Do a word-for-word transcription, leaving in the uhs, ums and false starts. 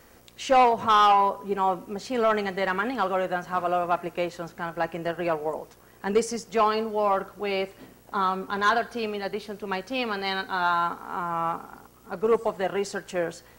show how, you know, machine learning and data mining algorithms have a lot of applications kind of like in the real world. And this is joint work with um, another team in addition to my team, and then uh, uh, a group of the researchers